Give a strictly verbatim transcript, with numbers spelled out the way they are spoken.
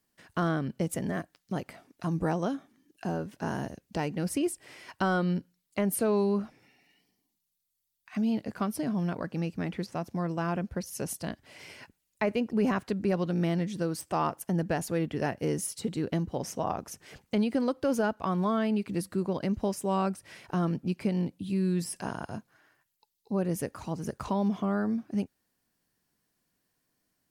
Um, it's in that like umbrella of uh, diagnoses. Um, and so, I mean, constantly at home, not working, making my intrusive thoughts more loud and persistent. I think we have to be able to manage those thoughts. And the best way to do that is to do impulse logs. And you can look those up online. You can just Google impulse logs. Um, you can use, uh, what is it called? Is it Calm Harm? I think